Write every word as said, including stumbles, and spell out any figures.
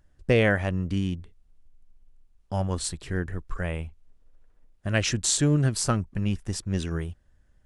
bear had indeed almost secured her prey, and I should soon have sunk beneath this misery